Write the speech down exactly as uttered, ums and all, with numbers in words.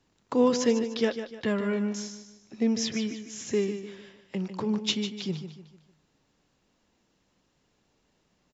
Ko Seng Kiat, Terence, Lim Swee Say, and Kum Chee Kin.